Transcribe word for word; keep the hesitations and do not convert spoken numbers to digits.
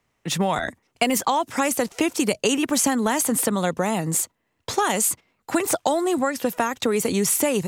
more. And is all priced at fifty to eighty percent less than similar brands. Plus, Quince only works with factories that use safe,